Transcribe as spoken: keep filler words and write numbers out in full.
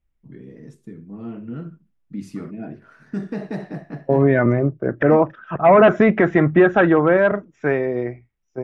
Este man, ¿no? Visionario. obviamente. Pero ahora sí que si empieza a llover, se, se